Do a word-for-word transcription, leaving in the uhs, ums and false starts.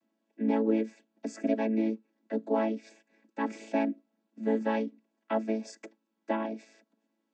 newydd ysgrifennu y gwaith darllen fyddai addysg daeth.